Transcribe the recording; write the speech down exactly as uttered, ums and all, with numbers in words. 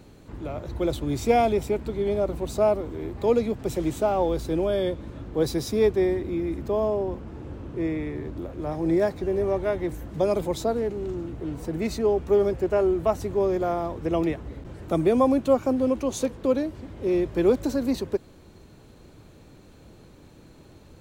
Las escuelas judiciales, ¿cierto?, que vienen a reforzar eh, todo el equipo especializado, ese nueve o ese siete y, y todas eh, la, las unidades que tenemos acá que van a reforzar el, el servicio propiamente tal básico de la, de la unidad. También vamos a ir trabajando en otros sectores, eh, pero este servicio